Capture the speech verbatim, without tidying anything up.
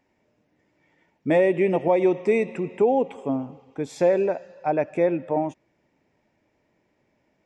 mais d'une royauté tout autre que celle à laquelle pense